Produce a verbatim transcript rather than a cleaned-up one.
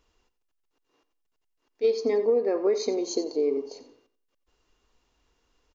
песня года восемьдесят девять